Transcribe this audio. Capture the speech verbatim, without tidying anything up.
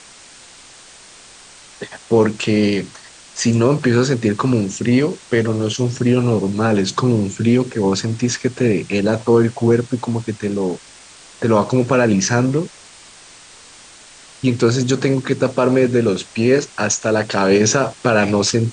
porque si no empiezo a sentir como un frío, pero no es un frío normal, es como un frío que vos sentís que te hela todo el cuerpo y como que te lo, te lo va como paralizando. Y entonces yo tengo que taparme desde los pies hasta la cabeza para no sentir